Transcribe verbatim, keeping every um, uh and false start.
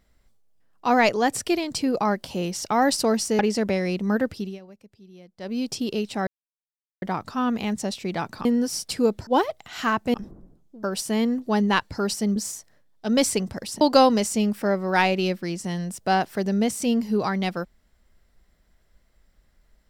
All right, let's get into our case. Our sources: Bodies Are Buried, Murderpedia, Wikipedia, W T H R dot com, Ancestry dot com. To a what happened to a person when that person's a missing person? Will go missing for a variety of reasons, but for the missing who are never